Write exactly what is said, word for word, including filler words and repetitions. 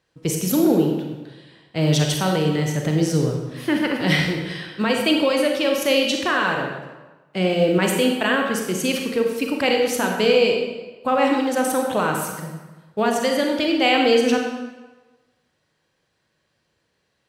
Pesquiso muito. É, já te falei, né? Você até me zoa. Mas tem coisa que eu sei de cara. É, mas tem prato específico que eu fico querendo saber qual é a harmonização clássica. Ou às vezes eu não tenho ideia mesmo, já